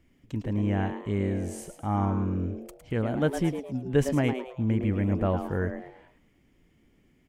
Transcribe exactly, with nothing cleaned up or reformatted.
Quintanilla is, um, here, let, let's see if this might maybe ring a bell for